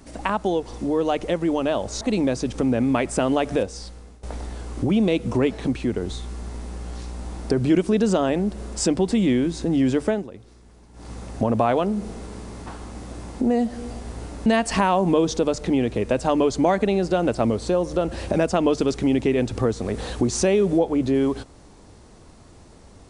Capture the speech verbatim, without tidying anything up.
If Apple were like everyone else, the marketing message from them might sound like this. We make great computers. They're beautifully designed, simple to use, and user-friendly. Want to buy one? Meh. And that's how most of us communicate. That's how most marketing is done, that's how most sales is done, and that's how most of us communicate interpersonally. We say what we do.